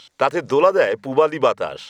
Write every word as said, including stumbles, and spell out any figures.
তাতে দোলা দেয় পূবালি বাতাস।